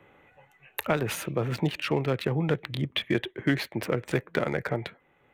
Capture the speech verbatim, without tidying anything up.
Alles, was es nicht schon seit Jahrhunderten gibt, wird höchstens als Sekte anerkannt.